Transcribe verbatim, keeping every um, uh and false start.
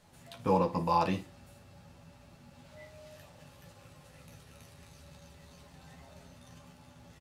to build up a body.